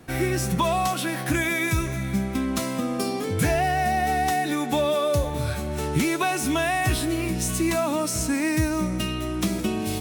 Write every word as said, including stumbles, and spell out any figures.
Хист Божих крил, де любов і безмежність Його сил.